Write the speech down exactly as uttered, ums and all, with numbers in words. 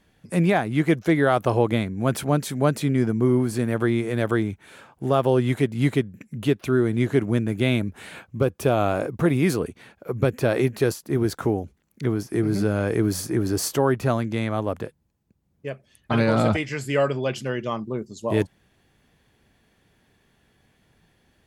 And yeah, you could figure out the whole game. Once once once you knew the moves in every in every level, you could you could get through and you could win the game, but uh, pretty easily. But uh, it just it was cool. It was it was mm-hmm. uh, it was it was a storytelling game. I loved it. Yep, and I, of course uh, it features the art of the legendary Don Bluth as well. It,